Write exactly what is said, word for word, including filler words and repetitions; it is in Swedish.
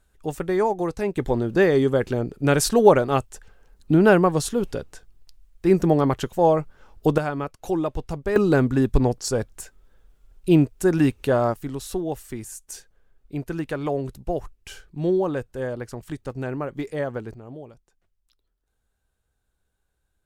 Och för det jag går och tänker på nu, det är ju verkligen när det slår en att nu närmar vi slutet. Det är inte många matcher kvar. Och det här med att kolla på tabellen blir på något sätt inte lika filosofiskt, inte lika långt bort. Målet är liksom flyttat närmare. Vi är väldigt nära målet.